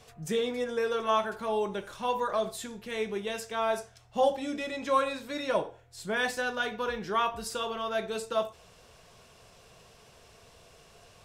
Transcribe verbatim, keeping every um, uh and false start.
Damian Lillard locker code, the cover of two K. But yes, guys, hope you did enjoy this video. Smash that like button, drop the sub, and all that good stuff.